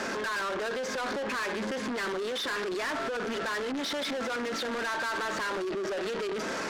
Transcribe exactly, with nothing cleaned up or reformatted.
قرارداد ساخت پردیس سینمایی شهر یزد با زیربنای شش هزار متر مربع و سرمایه‌گذاری دویست